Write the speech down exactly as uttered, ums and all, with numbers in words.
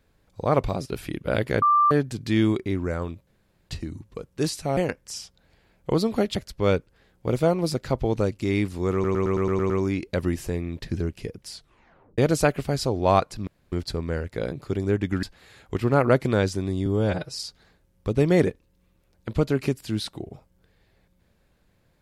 a lot of positive feedback. I decided to do a round two, but this time, parents. I wasn't quite checked, but what I found was a couple that gave literally everything to their kids. They had to sacrifice a lot to move to America, including their degrees, which were not recognized in the U S, but they made it and put their kids through school.